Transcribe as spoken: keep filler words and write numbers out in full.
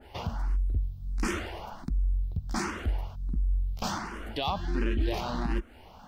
Добре, давай.